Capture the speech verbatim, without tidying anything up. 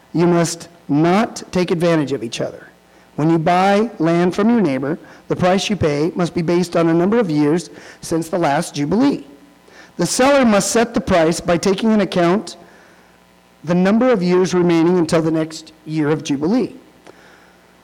You must not take advantage of each other. When you buy land from your neighbor, the price you pay must be based on a number of years since the last Jubilee. The seller must set the price by taking into account the number of years remaining until the next year of Jubilee.